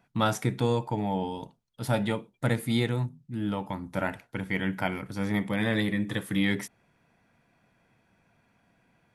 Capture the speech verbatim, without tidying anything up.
Más que todo como, o sea, yo prefiero lo contrario, prefiero el calor. O sea, si me ponen a elegir entre frío y